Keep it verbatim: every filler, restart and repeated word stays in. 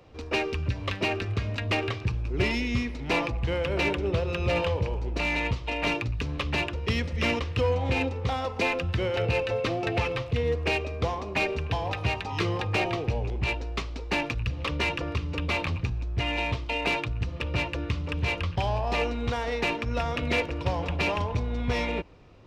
Leave my girl alone. If you don't have a girl, go and get one of your own. All night long you come from me.